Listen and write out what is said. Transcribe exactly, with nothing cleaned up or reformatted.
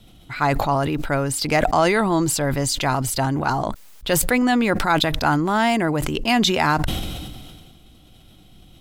high-quality pros to get all your home service jobs done well. Just bring them your project online or with the Angie app,